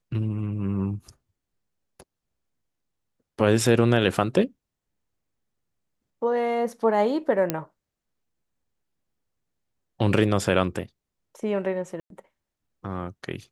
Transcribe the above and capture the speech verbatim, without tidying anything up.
Mm, ¿puede ser un elefante? Pues por ahí, pero no. Un rinoceronte. Sí, un rinoceronte. Ah, ok.